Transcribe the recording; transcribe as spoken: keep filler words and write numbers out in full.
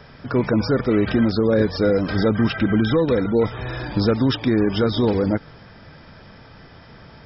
Концертов, які називаються «Задушки блюзові» або «Задушки джазові».